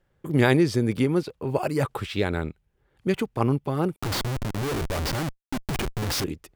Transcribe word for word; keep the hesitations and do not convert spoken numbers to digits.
میانہ زندگی منٛز واریاہ خوشی انان۔ مےٚ چھ پنن پان قٕسمت وول باسان یہ چھ پۄنسہٕ سۭتۍ۔